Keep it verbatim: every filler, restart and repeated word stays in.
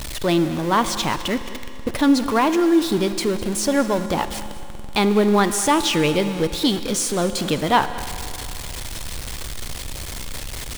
explained in the last chapter, becomes gradually heated to a considerable depth, and when once saturated with heat is slow to give it up.